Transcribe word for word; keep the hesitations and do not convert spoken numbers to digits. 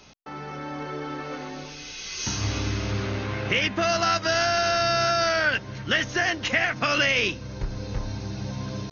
People of Earth, listen carefully!